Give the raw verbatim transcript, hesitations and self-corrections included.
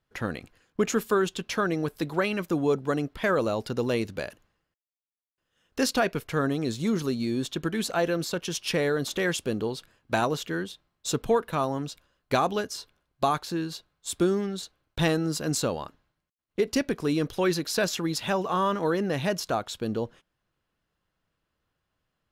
turning, which refers to turning with the grain of the wood running parallel to the lathe bed. This type of turning is usually used to produce items such as chair and stair spindles, balusters, support columns, goblets, boxes, spoons, pens, and so on. It typically employs accessories held on or in the headstock spindle